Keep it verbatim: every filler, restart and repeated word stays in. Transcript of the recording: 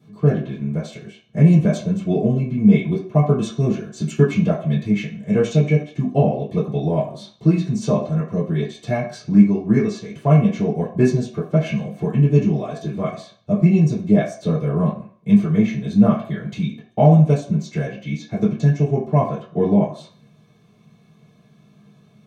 Accredited investors. Any investments will only be made with proper disclosure, subscription documentation, and are subject to all applicable laws. Please consult an appropriate tax, legal, real estate, financial, or business professional for individualized advice. Opinions of guests are their own. Information is not guaranteed. All investment strategies have the potential for profit or loss.